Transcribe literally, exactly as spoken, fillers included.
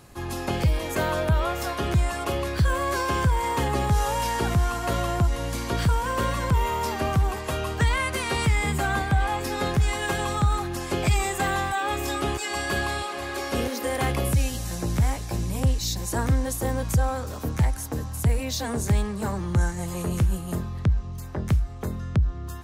Understand the toll of expectations in your mind.